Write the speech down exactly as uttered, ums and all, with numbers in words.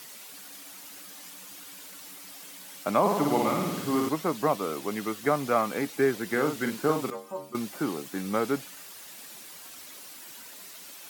An older woman who was with her brother when he was gunned down eight days ago has been told that her husband too has been murdered.